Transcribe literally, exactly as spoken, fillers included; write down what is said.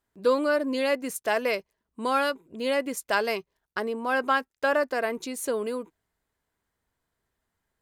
दोंगर निळे दिसताले, मळब निळें दिसतालें आनी मळबांत तरातरांचीं सवणीं